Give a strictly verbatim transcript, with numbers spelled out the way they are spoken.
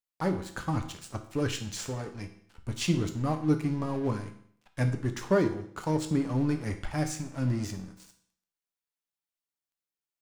I was conscious of flushing slightly, but she was not looking my way, and the betrayal caused me only a passing uneasiness.